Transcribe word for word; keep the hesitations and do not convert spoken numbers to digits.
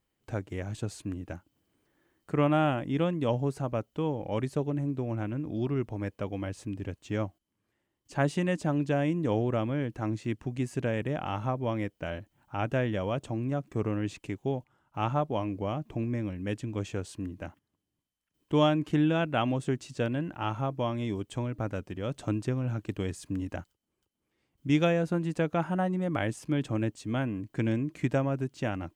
못하게 하셨습니다. 그러나 이런 여호사밧도 어리석은 행동을 하는 우를 범했다고 말씀드렸지요. 자신의 장자인 여호람을 당시 북이스라엘의 아합 왕의 딸 아달랴와 정략 결혼을 시키고 아합 왕과 동맹을 맺은 것이었습니다. 또한 길르앗 라못을 치자는 아합 왕의 요청을 받아들여 전쟁을 하기도 했습니다. 미가야 선지자가 하나님의 말씀을 전했지만 그는 귀담아 듣지 않았고